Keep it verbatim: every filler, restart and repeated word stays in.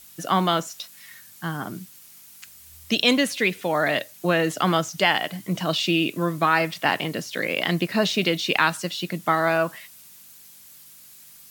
It's almost, um, the industry for it was almost dead until she revived that industry. And because she did, she asked if she could borrow